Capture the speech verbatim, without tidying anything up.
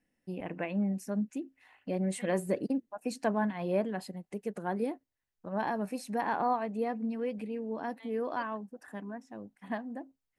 أربعين سنتي، يعني مش ملزقين. مفيش طبعا عيال عشان التيكت غالية، فبقى مفيش بقى اقعد يا ابني واجري واكل يقع وصوت خربشة والكلام ده.